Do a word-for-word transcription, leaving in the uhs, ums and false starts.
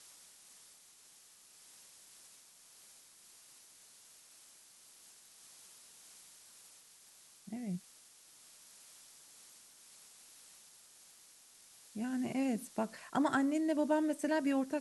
Evet. Yani evet bak ama annenle baban mesela bir ortak